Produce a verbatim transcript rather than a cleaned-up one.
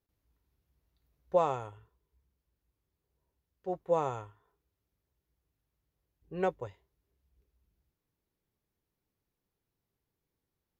Pua, pupua, nopue.